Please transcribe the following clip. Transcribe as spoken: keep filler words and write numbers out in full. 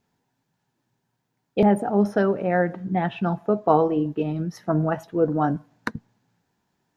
It has also aired National Football League games from Westwood One.